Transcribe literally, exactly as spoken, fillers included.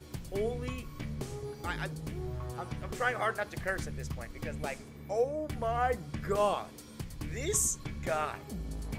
Holy, I, I, I'm, I'm trying hard not to curse at this point because, like, oh my god, this guy